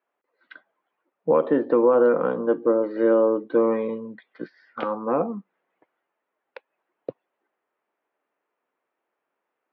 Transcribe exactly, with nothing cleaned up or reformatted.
What is the weather in the Brazil during the summer?